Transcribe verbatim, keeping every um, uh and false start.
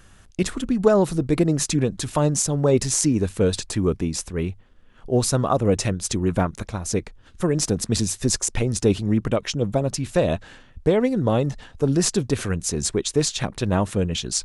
It would be well for the beginning student to find some way to see the first two of these three, or some other attempts to revamp the classic, for instance Missus Fisk's painstaking reproduction of Vanity Fair, bearing in mind the list of differences which this chapter now furnishes.